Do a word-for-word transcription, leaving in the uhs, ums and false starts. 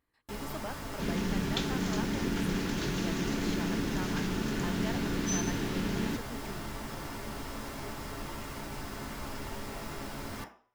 Itu sebab perbaikan data pelanggan listrik menjadi syarat utama agar rencana ini disetujui.